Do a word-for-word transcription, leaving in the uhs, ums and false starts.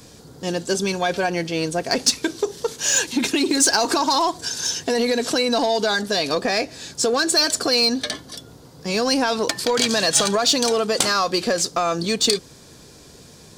And it doesn't mean wipe it on your jeans like I do. You're going to use alcohol, and then you're going to clean the whole darn thing, okay? So once that's clean, and you only have forty minutes. So I'm rushing a little bit now because um, YouTube...